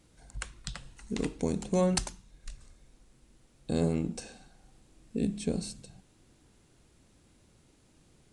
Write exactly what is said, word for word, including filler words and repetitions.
zero point one, and it just